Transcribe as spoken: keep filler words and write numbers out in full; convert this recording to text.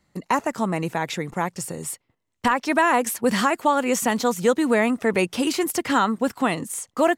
and ethical manufacturing practices. Pack your bags with high-quality essentials you'll be wearing for vacations to come with Quince. Go to